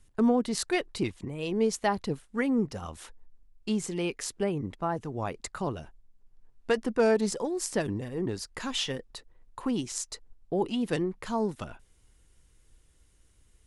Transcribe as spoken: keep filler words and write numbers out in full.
A more descriptive name is that of ringdove, easily explained by the white collar. But the bird is also known as cushat, queast, or even culver.